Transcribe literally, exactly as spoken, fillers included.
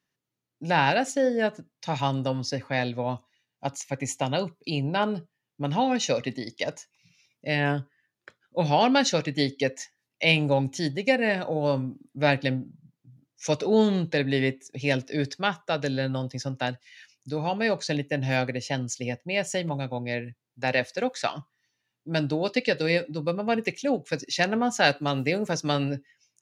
lära sig att ta hand om sig själv och att faktiskt stanna upp innan man har kört i diket. Eh, och har man kört i diket en gång tidigare och verkligen fått ont eller blivit helt utmattad eller någonting sånt där, då har man ju också en liten högre känslighet med sig många gånger därefter också. Men då tycker jag att då, är, då bör man vara lite klok, för att känner man så här att man, det är ungefär som man